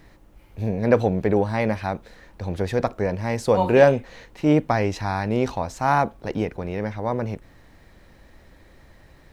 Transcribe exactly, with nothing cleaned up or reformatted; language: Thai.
งั้นเดี๋ยวผมไปดูให้นะครับเดี๋ยวผมจะช่วยตักเตือนให้ส่วนเรื่องที่ไปช้านี่ขอทราบละเอียดกว่านี้ได้ไหมครับว่ามันเหตุ